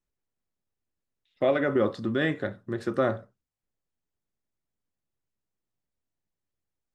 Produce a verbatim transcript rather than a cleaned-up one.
Fala, Gabriel, tudo bem, cara? Como é que você tá?